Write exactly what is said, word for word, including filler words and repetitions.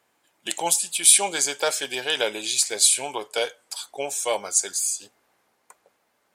Les constitutions des États fédérés et la législation doivent être conformes à celles-ci.